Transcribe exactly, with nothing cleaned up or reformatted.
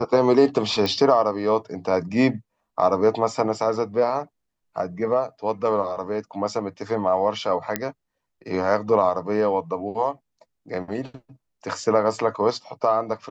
هتعمل ايه؟ انت مش هتشتري عربيات، انت هتجيب عربيات مثلا ناس عايزه تبيعها، هتجيبها توضب العربيه، تكون مثلا متفق مع ورشه او حاجه، إيه، هياخدوا العربيه يوضبوها. جميل. تغسلها غسله كويس، تحطها عندك في